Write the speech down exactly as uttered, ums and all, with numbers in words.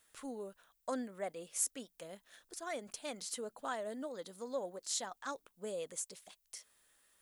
poor, unready speaker, but I intend to acquire a knowledge of the law which shall outweigh this defect.